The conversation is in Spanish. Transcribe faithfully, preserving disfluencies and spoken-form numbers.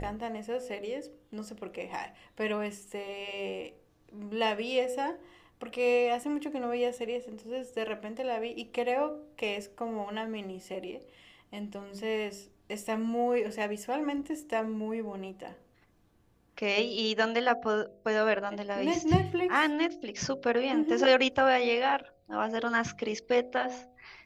cantan esas series, no sé por qué, ja, pero este, la vi esa, porque hace mucho que no veía series, entonces de repente la vi y creo que es como una miniserie, entonces está muy, o sea, visualmente está muy bonita. Ok, ¿y dónde la puedo, puedo ver? ¿Dónde la viste? Netflix. Ah, Netflix, súper bien. Uh-huh. Entonces ahorita voy a llegar, me voy a hacer unas crispetas